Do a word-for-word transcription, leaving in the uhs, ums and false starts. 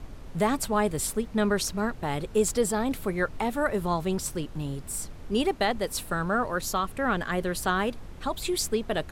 That's why the Sleep Number Smart Bed is designed for your ever-evolving sleep needs. Need a bed that's firmer or softer on either side? Helps you sleep at a